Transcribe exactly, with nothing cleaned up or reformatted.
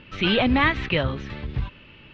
See and math skills,